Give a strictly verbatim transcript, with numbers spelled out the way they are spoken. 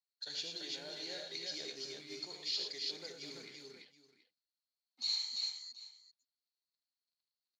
Kaixo plenaria ekialde hurbiko xaketona diurri.